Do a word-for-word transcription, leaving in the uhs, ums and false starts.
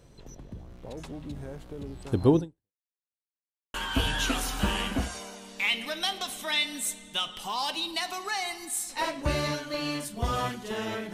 The building. And remember, friends, the party never ends. And Willie's Wonder.